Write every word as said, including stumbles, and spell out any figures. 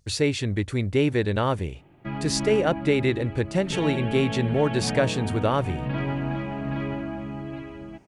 conversation between David and Avi. To stay updated and potentially engage in more discussions with Avi,